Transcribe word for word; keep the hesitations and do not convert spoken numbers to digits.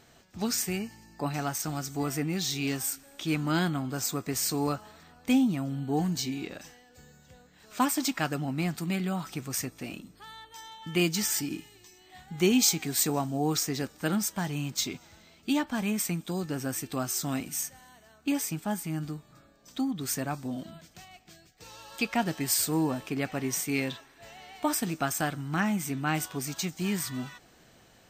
Você, com relação às boas energias que emanam da sua pessoa, tenha um bom dia. Faça de cada momento o melhor que você tem. Dê de si. Deixe que o seu amor seja transparente e apareça em todas as situações. E assim fazendo, tudo será bom. Que cada pessoa que lhe aparecer possa lhe passar mais e mais positivismo.